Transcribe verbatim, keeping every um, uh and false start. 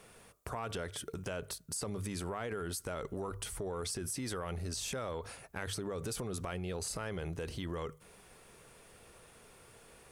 project that some of these writers that worked for Sid Caesar on his show actually wrote. This one was by Neil Simon that he wrote.